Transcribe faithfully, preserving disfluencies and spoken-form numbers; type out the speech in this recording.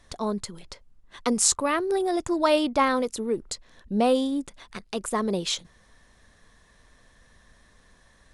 onto it, and scrambling a little way down its root, made an examination.